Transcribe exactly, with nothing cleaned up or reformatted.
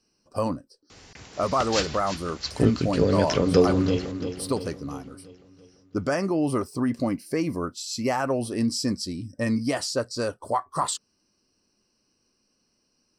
opponent. Uh, by the way, the Browns are ten-point dogs. I would still take the Niners. The Bengals are three-point favorites. Seattle's in Cincy. And yes, that's a cross